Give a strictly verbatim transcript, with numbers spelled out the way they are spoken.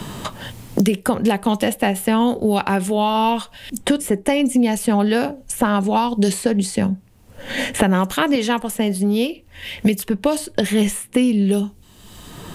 des, de la contestation ou avoir toute cette indignation-là sans avoir de solution. Ça en prend des gens pour s'indigner, mais tu peux pas rester là.